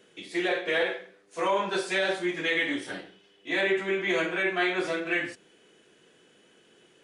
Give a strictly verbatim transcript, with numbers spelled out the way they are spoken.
selected from the cells with negative sign. Here it will be one hundred minus one hundred.